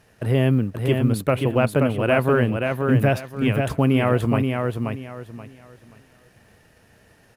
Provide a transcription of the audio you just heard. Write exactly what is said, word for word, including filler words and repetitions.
him and give him a special weapon and whatever and whatever invest you know twenty hours of my hours of my